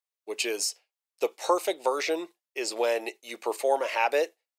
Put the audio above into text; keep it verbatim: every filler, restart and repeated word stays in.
which is the perfect version is when you perform a habit